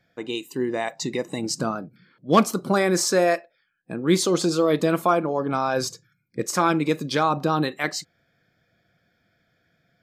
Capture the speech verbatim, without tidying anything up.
navigate through that to get things done. Once the plan is set and resources are identified and organized, it's time to get the job done and execute.